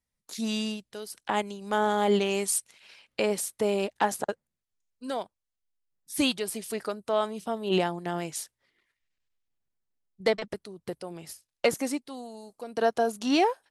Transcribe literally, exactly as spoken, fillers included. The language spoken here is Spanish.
Quitos, animales, este, hasta, no, sí, yo sí fui con toda mi familia una vez. De Pepe tú te tomes. Es que si tú contratas guía,